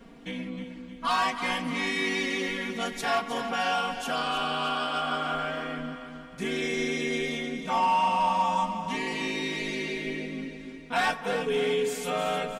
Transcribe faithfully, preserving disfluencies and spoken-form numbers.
I can hear the chapel bell chime, ding dong ding, at the Lisa